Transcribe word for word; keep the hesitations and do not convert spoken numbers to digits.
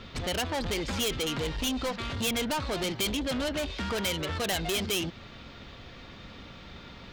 terrazas del siete y del cinco y en el bajo del tendido nueve con el mejor ambiente y